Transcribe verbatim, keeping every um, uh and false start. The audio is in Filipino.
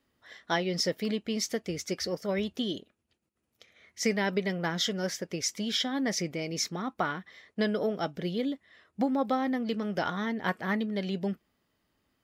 ayon sa Philippine Statistics Authority. Sinabi ng national statistician na si Dennis Mapa na noong Abril, bumaba ng limang daan at anim na libong